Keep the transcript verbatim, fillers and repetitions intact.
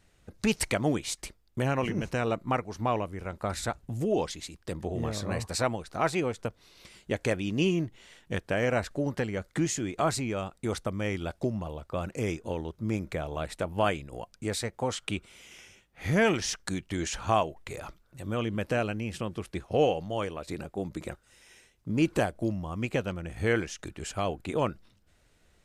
pitkä muisti. Mehän olimme täällä Markus Maulavirran kanssa vuosi sitten puhumassa Joo. näistä samoista asioista. Ja kävi niin, että eräs kuuntelija kysyi asiaa, josta meillä kummallakaan ei ollut minkäänlaista vainua. Ja se koski hölskytyshaukea. Ja me olimme täällä niin sanotusti hoomoilla siinä kumpikin. Mitä kummaa, mikä tämmöinen hölskytyshauki on?